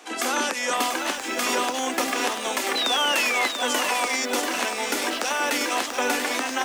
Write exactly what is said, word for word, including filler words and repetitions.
Serio, y yo juntos creando un misterio. Esos ojitos tienen un misterio, pero al final